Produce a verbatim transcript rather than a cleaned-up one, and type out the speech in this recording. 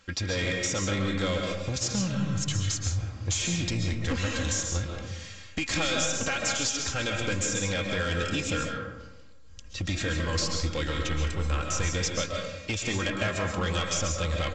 Today, somebody would go, what's going on with Joyce Bella? Is she dating director Split? Because that's just kind of been sitting out there in the ether. To be fair to most of the people I go to gym with would not say this, but if they were to ever bring up something about